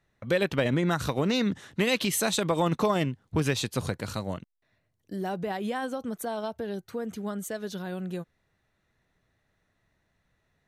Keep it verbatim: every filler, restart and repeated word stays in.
בלט בימים האחרונים נראה כי סשה ברון כהן הוא זה שצוחק אחרון. לבעיה הזאת מצא הראפר עשרים ואחת סאביג' רעיון גאו.